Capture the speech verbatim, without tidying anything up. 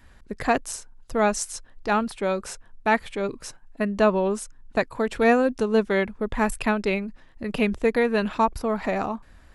The cuts, thrusts, downstrokes, backstrokes, and doubles that Corchuelo delivered were past counting, and came thicker than hops or hail.